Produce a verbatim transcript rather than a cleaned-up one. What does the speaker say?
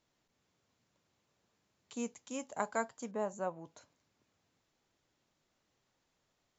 кит кит а как тебя зовут